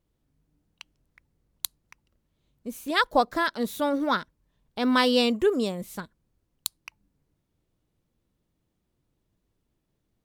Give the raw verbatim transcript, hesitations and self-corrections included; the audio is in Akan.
Nsia kɔka nson ho a, ɛma yɛn du mmiɛnsa.